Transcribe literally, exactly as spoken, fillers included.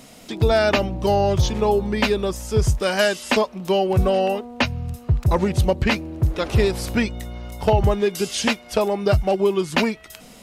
She glad I'm gone. She know me and her sister had something going on. I reached my peak, I can't speak. Call my nigga Cheek, tell him that my will is weak.